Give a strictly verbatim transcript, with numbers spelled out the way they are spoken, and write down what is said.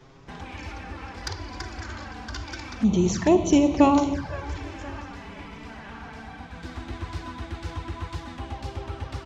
Дискотека.